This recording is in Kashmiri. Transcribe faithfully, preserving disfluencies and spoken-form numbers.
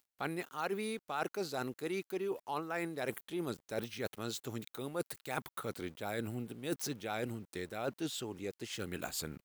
پنٛنہِ آر وی پارکٕچ زانٛکٲری کٔرِو آن لایِن ڈایریٚکٹرٛی منٛز درٕج یَتھ منٛز تُہنٛدۍ قۭمَت، کیمپ خٲطرٕ جایَن ہُنٛد میٖژ، جایَن ہُنٛد تعداد تہٕ سٔہوٗلِیَت شٲمِل آسن۔